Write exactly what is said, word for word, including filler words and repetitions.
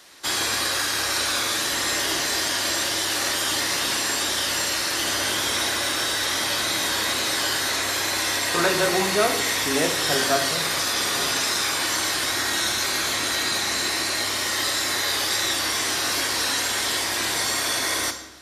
थोड़ा इधर घूम जाओ, लेफ्ट हल्का सा,